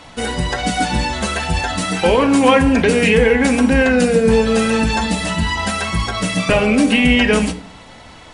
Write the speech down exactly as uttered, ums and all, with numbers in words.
பொன் வண்டு எழுந்து சங்கீதம்